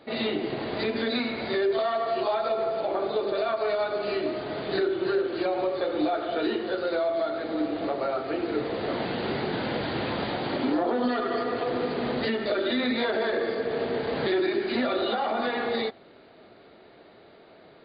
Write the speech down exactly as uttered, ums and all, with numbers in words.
इतनी एताद इबादत मोहम्मद सलाम बयान की कि सुबह क़यामत तक अल्लाह शरीक है मेरे आका के कोई दूसरा बयान नहीं कर सकता। मोहम्मद की तस्वीर यह है कि जिसकी अल्लाह ने